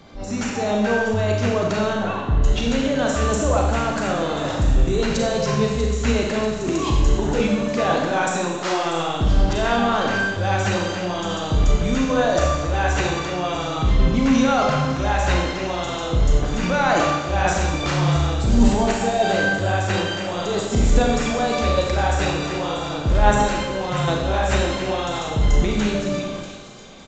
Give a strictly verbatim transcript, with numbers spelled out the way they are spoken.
System no working with Ghana. She needed us in a so I can't come. The judge if it's a country. Okay, you can glass and one. German, glass and one. U S, glass and one. New York, glass and one. Dubai, glass and one. two four seven, glass and one. The system is working, the glass and one. Glass and one, glass and one.